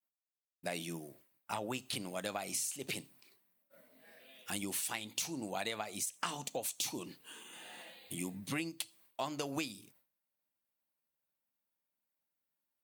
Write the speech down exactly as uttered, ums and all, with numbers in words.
that you awaken whatever is sleeping. And you fine-tune whatever is out of tune. You bring on the way